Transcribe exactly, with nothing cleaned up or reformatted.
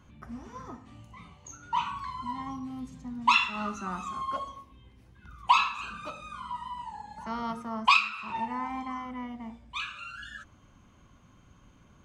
早いね、ちっちゃめ。そうそうそう。そうそうそうそう。えらいえらいえらいえらい。